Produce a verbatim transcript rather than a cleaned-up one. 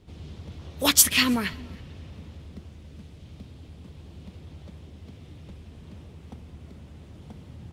Watch the camera.